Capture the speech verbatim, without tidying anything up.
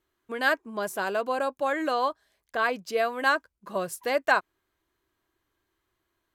जेवणांत मसालो बरो पडलो काय जेवणाक घोस्त येता.